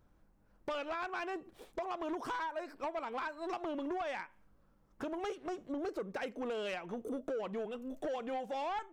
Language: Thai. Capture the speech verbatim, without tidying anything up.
เปิดร้านมาเนี่ยต้องรับมือลูกค้าแล้วเขามาหลังร้านต้องรับมือมึงด้วยอ่ะคือมึงไม่ไม่มึงไม่สนใจกูเลยอ่ะกูกูโกรธอยู่งั้นกูโกรธอยู่ฟอน